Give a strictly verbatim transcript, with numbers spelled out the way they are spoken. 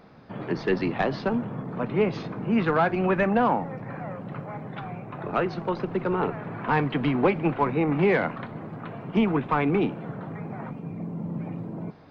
And says he has some? But yes, he's arriving with them now. Well, how are you supposed to pick him out? I'm to be waiting for him here. He will find me.